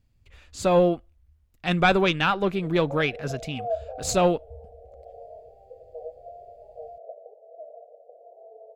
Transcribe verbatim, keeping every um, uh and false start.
So, and by the way, not looking real great as a team. So,